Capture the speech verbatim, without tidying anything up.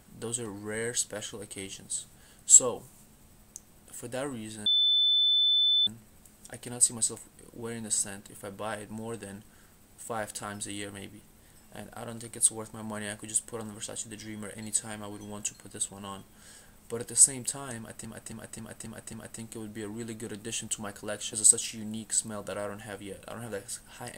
Those are rare special occasions. So for that reason, I cannot see myself wearing the scent if I buy it more than five times a year maybe, and I don't think it's worth my money. I could just put on the Versace The Dreamer anytime I would want to put this one on. But at the same time, I think I think I think I think I think I think it would be a really good addition to my collection. It's such a unique smell that I don't have yet. I don't have that high